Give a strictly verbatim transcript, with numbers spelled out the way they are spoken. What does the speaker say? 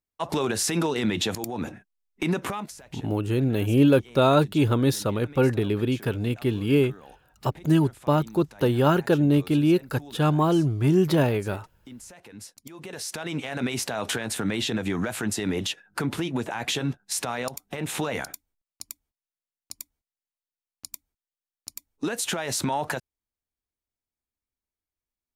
Upload a single image of a woman. In the prompt section, मुझे नहीं लगता कि हमें समय पर डिलीवरी करने के लिए अपने उत्पाद को तैयार करने के लिए कच्चा माल मिल जाएगा। In seconds, you'll get a stunning anime-style transformation of your reference image, complete with action, style, and flair. Let's try a small cut.